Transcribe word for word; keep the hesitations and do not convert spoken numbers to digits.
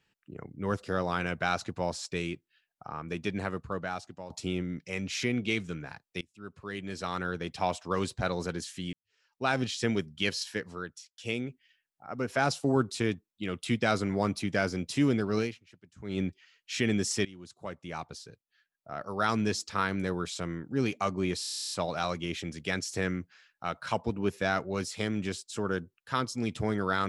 you know, North Carolina basketball state. Um, they didn't have a pro basketball team, and Shin gave them that. They threw a parade in his honor. They tossed rose petals at his feet, lavished him with gifts fit for a king. Uh, but fast forward to, you know, two thousand one, two thousand two, and the relationship between Shin and the city was quite the opposite. Uh, around this time, there were some really ugly assault allegations against him. Uh, coupled with that was him just sort of constantly toying around